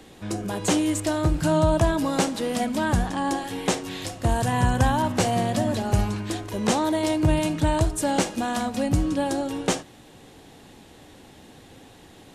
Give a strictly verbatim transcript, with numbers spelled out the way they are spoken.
My tea's gone cold, I'm wondering why I got out of bed at all. The morning rain clouds up my window.